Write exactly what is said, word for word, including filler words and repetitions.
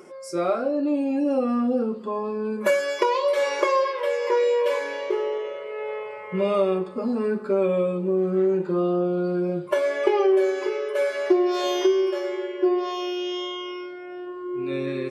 Sani pa ma pa ka ma ga